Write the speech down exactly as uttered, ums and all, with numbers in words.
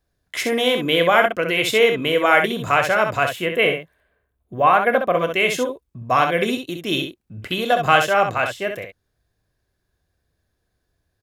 दक्षिणे मेवाड़प्रदेशे मेवाड़ीभाषा भाष्यते, वागडपर्वतेषु बागडी इति भीलभाषा भाष्यते।